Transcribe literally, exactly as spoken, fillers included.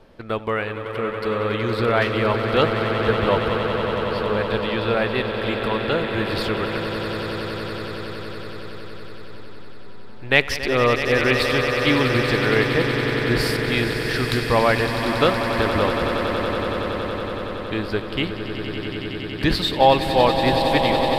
the number and enter the user I D of the developer. So enter the user I D and click on the register button. Next, uh, a registration key will be generated. This key should be provided to the developer. Here is the key. This is all for this video.